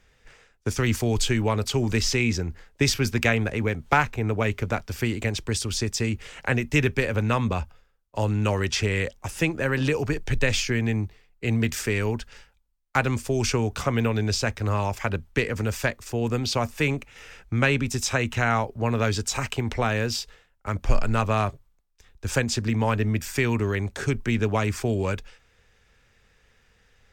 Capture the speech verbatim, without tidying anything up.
the three four two one at all this season. This was the game that he went back in the wake of that defeat against Bristol City, and it did a bit of a number on Norwich here. I think they're a little bit pedestrian in, in midfield. Adam Forshaw coming on in the second half had a bit of an effect for them. So I think maybe to take out one of those attacking players and put another defensively minded midfielder in could be the way forward.